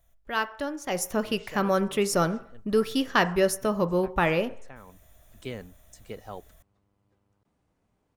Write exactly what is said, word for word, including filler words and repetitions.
প্ৰাক্তন স্বাস্থ্য শিক্ষামন্ত্ৰীজন দোষী সাব্যস্ত হবও পাৰে